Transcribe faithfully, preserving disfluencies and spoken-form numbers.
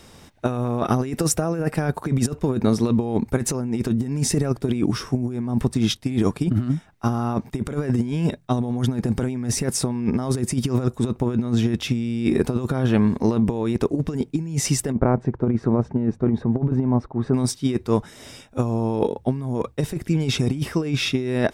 Uh, ale je to stále taká ako keby zodpovednosť, lebo predsa len je to denný seriál, ktorý už funguje, mám pocit, že štyri roky mm-hmm. a tie prvé dni, alebo možno aj ten prvý mesiac som naozaj cítil veľkú zodpovednosť, že či to dokážem, lebo je to úplne iný systém práce, ktorý som vlastne, s ktorým som vôbec nemal skúsenosti, je to uh, o mnoho efektívnejšie, rýchlejšie